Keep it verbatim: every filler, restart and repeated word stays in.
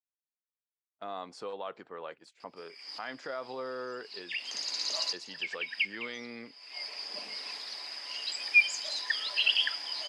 Um, so a lot of people are like, is Trump a time traveler? Is is he just like viewing?